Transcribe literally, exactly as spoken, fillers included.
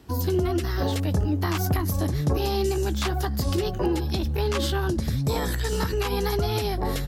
In den Arschbecken, das kannst du wie eine Mutsche verknicken. Ich bin schon jahrelang in der Nähe